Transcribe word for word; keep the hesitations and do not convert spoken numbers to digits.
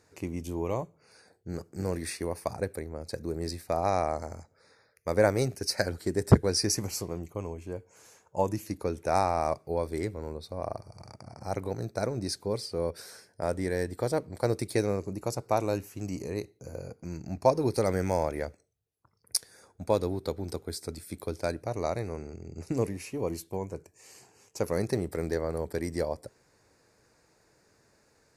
che vi giuro no, non riuscivo a fare prima, cioè due mesi fa, ma veramente, cioè, lo chiedete a qualsiasi persona mi conosce, ho difficoltà, o avevo, non lo so, a, a argomentare un discorso, a dire di cosa, quando ti chiedono di cosa parla il film di ieri, eh, un po' dovuto alla memoria, un po' dovuto appunto a questa difficoltà di parlare, non, non riuscivo a risponderti, cioè probabilmente mi prendevano per idiota.